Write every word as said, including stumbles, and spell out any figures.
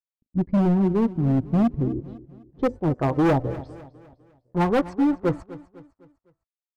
You can now work on your fan page, just like all the others. Now let's use this